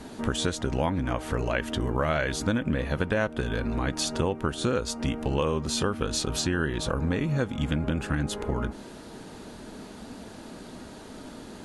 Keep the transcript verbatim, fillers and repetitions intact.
persisted long enough for life to arise, then it may have adapted and might still persist deep below the surface of Ceres, or may have even been transported